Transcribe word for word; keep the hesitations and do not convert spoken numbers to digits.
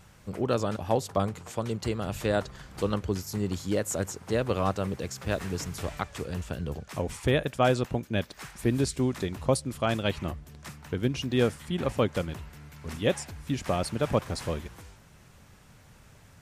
oder seine Hausbank von dem Thema erfährt, sondern positioniere dich jetzt als der Berater mit Expertenwissen zur aktuellen Veränderung. Auf fair advisor punkt net findest du den kostenfreien Rechner. Wir wünschen dir viel Erfolg damit. Und jetzt viel Spaß mit der Podcast-Folge.